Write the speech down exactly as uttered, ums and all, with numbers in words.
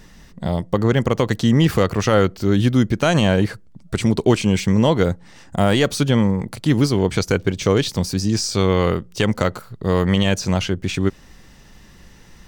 Поговорим про то, какие мифы окружают еду и питание, их почему-то очень-очень много, и обсудим, какие вызовы вообще стоят перед человечеством в связи с тем, как меняются наши пищевые